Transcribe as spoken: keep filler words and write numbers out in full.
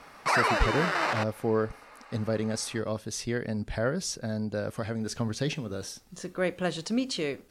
Sophie Petter, uh, for inviting us to your office here in Paris and uh, for having this conversation with us. It's a great pleasure to meet you.